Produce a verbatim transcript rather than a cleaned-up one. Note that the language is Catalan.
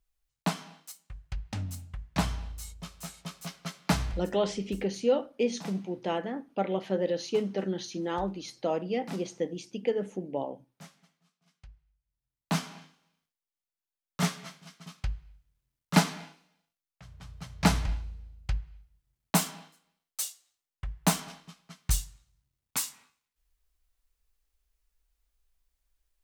La classificació és computada per la Federació Internacional d'Història i Estadística de Futbol.